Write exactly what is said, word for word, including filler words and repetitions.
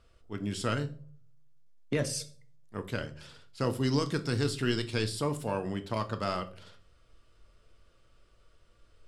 Wouldn't you say? Yes. Okay. So if we look at the history of the case so far, when we talk about